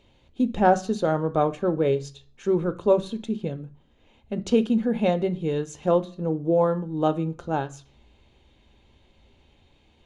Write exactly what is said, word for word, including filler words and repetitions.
He passed his arm about her waist, drew her closer to him, and taking her hand in his, held it in a warm, loving clasp.